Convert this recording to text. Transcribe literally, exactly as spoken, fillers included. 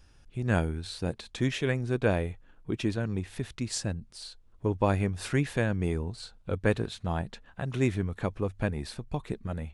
He knows that two shillings a day, which is only fifty cents, will buy him three fair meals, a bed at night, and leave him a couple of pennies for pocket money.